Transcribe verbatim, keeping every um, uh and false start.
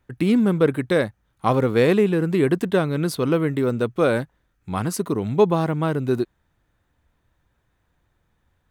Team மெம்பர்கிட்ட அவர வேலையில இருந்து எடுத்துட்டாங்கன்னு சொல்ல வேண்டி வந்தப்ப மனசுக்கு ரொம்ப பாரமா இருந்தது.